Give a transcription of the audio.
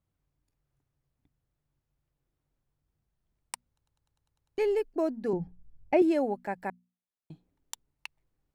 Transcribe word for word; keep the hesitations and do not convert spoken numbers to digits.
Lilikpodo eye wo kaka.